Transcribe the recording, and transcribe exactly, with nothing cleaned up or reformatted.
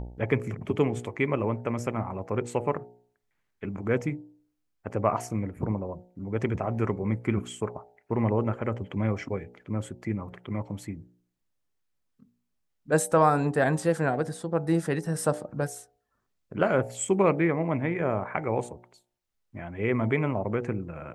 لكن في الخطوط المستقيمه لو انت مثلا على طريق سفر، البوجاتي هتبقى احسن من الفورمولا واحد. البوجاتي بتعدي أربعمية كيلو في السرعه، الفورمولا واحد اخرها تلتمية وشويه، تلتمية وستين او تلتمية وخمسين. بس طبعا انت يعني انت شايف ان العربيات السوبر دي فايدتها السفر بس؟ لا، السوبر دي عموما هي حاجه وسط، يعني هي ما بين العربيات